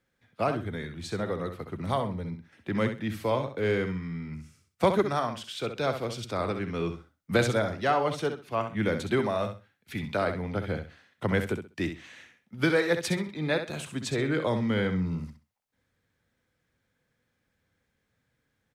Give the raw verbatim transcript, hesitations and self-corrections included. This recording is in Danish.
radiokanal. Vi sender godt nok fra København, men det må ikke blive for, øhm, for københavnsk, så derfor så starter vi med, hvad så der? Jeg er også selv fra Jylland, så det er jo meget fint. Der er ikke nogen, der kan komme efter det. Ved du hvad, jeg tænkte i nat, der skulle vi tale om... Øhm,